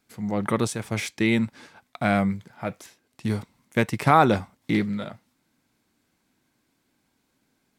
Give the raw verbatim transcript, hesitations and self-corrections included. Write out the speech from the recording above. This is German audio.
vom Wort Gottes her verstehen, ähm, hat die vertikale Ebene.